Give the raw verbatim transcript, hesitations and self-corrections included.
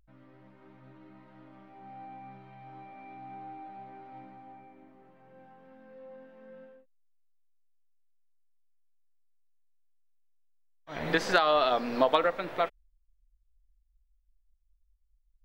This is our um, mobile reference platform.